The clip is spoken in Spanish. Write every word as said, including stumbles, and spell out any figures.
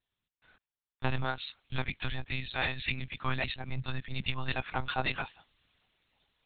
Además, la victoria de Israel significó el aislamiento definitivo de la Franja de Gaza.